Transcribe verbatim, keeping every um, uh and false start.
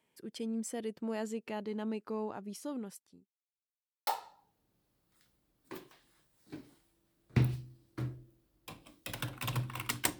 s učením se rytmu jazyka, dynamikou a výslovností.